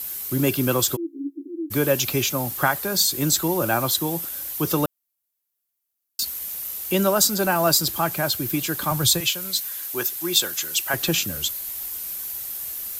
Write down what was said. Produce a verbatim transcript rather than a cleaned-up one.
Remaking Middle School good educational practice in school and out of school with the In the Lessons in Adolescence podcast, we feature conversations with researchers, practitioners,